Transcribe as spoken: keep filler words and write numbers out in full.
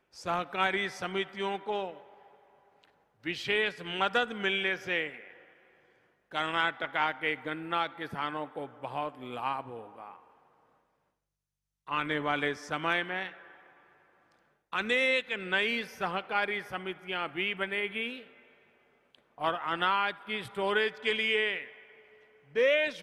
सहकारी समितियों को विशेष मदद मिलने से कर्नाटका के गन्ना किसानों को बहुत लाभ होगा। आने वाले समय में अनेक नई सहकारी समितियां भी बनेगी और अनाज की स्टोरेज के लिए देश